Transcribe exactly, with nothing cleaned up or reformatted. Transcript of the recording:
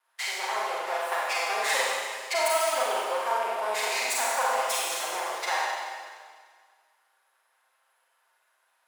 十月二元的反制关税，这将利用美国高面关税生效后的全球贸易战。